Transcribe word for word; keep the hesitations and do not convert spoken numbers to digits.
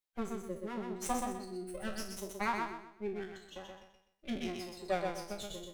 Presence of mind sometimes means the absence of body, remarked Jack, in answer to Darrell's question.